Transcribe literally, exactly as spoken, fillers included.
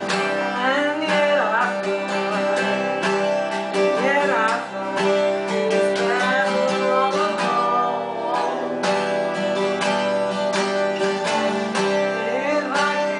And yet I find, yet I find that all alone. If I